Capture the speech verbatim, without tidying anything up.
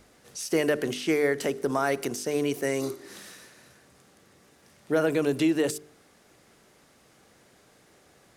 stand up and share, take the mic and say anything. Rather, I'm going to do this